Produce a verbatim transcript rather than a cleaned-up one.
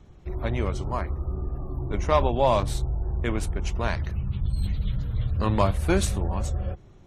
I knew I was awake. The trouble was, it was pitch black. And my first thought was,